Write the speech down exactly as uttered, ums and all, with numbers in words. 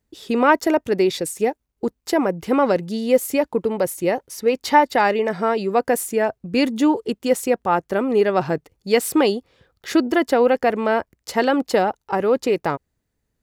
हिमाचलप्रदेशस्य उच्चमध्यमवर्गीयस्य कुटुम्बस्य स्वेच्छाचारिणः युवकस्य बिर्जु इत्यस्य पात्रं निरवहत्, यस्मै क्षुद्रचौरकर्म छलं च अरोचेताम्।